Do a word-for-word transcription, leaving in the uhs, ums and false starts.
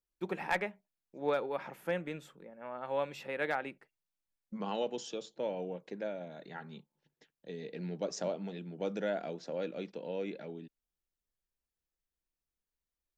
ادوك الحاجه و- وحرفيا بينسوا، يعني هو هو مش هيراجع عليك. ما هو بص يا اسطى، هو كده يعني. آه، المب... سواء م- المبادرة او سواء الاي تو اي او